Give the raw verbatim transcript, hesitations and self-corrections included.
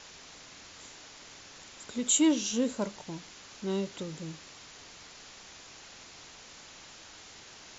включи жихарку на ютубе